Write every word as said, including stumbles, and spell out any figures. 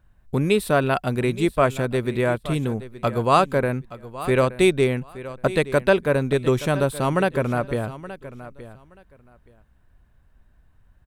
ਉੱਨੀ ਸਾਲਾ ਅੰਗਰੇਜ਼ੀ ਭਾਸ਼ਾ ਦੇ ਵਿਦਿਆਰਥੀ ਨੂੰ ਅਗਵਾ ਕਰਨ, ਫਿਰੌਤੀ ਦੇਣ ਅਤੇ ਕਤਲ ਕਰਨ ਦੇ ਦੋਸ਼ਾਂ ਦਾ ਸਾਹਮਣਾ ਕਰਨਾ ਪਿਆ।